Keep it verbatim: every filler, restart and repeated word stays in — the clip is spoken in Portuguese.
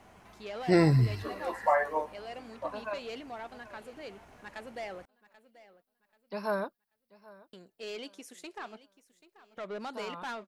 Que ela era uma mulher de negócio. Ela era muito rica e ele morava na casa dele. Na casa dela. Na casa dela. Aham. Uhum. Uhum. Ele que sustentava. O problema tá. dele pra,